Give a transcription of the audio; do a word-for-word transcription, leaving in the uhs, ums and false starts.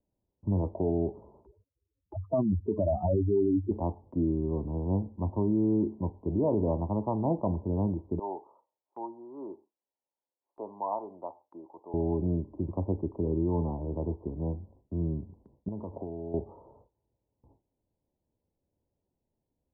なんかこう、たくさんの人から愛情を受けたっていうようなね、まあそういうのってリアルではなかなかないかもしれないんですけど、そういう視点もあるんだっていうことに気づかせてくれるような映画ですよね。うん。なんかこ